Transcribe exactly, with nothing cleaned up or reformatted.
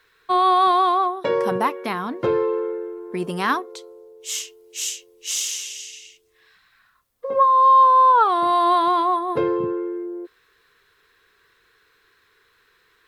Ah. Come back down. Breathing out. Shh, shh, shh. La.